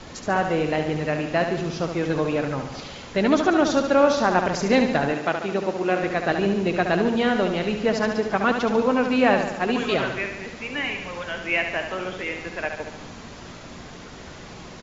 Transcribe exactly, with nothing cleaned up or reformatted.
de la Generalitat y sus socios de gobierno. Tenemos con nosotros a la presidenta del Partido Popular de, Catalín, de Cataluña, doña Alicia Sánchez Camacho. Muy buenos días, Alicia. Muy buenos días, Cristina, y muy buenos días a todos los oyentes de la COP.